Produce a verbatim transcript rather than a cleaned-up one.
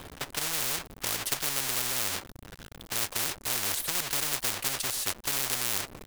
బాధ్యత ఉన్నందువల్ల నాకు ఆ వస్తువు ధరను తగ్గించే శక్తి లేదని